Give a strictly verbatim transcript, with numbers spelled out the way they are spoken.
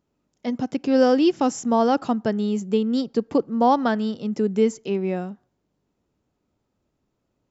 and particularly for smaller companies they need to put more money into this area